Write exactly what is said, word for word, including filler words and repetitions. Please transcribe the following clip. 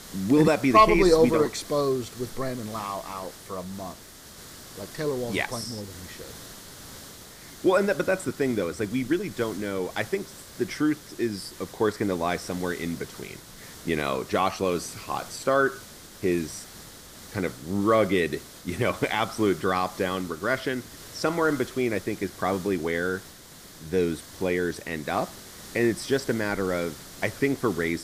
Will that be the probably case? Probably overexposed with Brandon Lau out for a month. Like, Taylor Walls yes. is playing more than he should. Well, and that, but that's the thing, though. It's like we really don't know. I think the truth is, of course, going to lie somewhere in between. You know, Josh Lowe's hot start, his kind of rugged, you know, absolute drop-down regression. Somewhere in between, I think, is probably where those players end up. And it's just a matter of, I think for Ray's